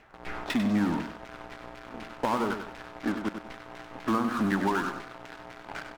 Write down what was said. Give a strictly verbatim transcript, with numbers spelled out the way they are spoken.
to you. Father, is to learn from your word.